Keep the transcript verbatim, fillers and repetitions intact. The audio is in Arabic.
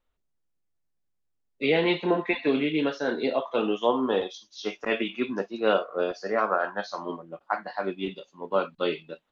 يعني أنتِ ممكن تقولي لي مثلًا إيه أكتر نظام أنتِ شايفاه بيجيب نتيجة آآ سريعة مع الناس عمومًا، لو حد حابب يبدأ في موضوع الdiet ده؟